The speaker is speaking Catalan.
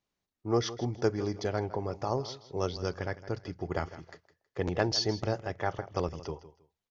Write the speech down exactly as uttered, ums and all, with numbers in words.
No es comptabilitzaran com a tals les de caràcter tipogràfic, que aniran sempre a càrrec de l'editor.